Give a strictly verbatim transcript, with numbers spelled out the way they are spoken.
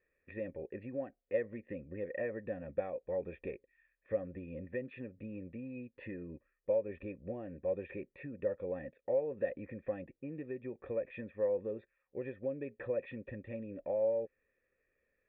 example, if you want everything we have ever done about Baldur's Gate, from the invention of D and D to Baldur's Gate one, Baldur's Gate two, Dark Alliance, all of that, you can find individual collections for all of those, or just one big collection containing all